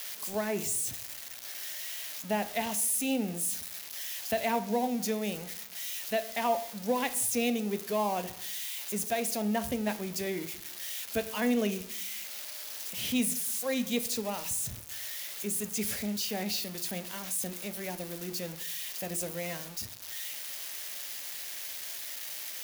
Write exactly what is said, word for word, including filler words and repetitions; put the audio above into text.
grace, that our sins, that our wrongdoing, that our right standing with God is based on nothing that we do, but only his free gift to us is the differentiation between us and every other religion that is around.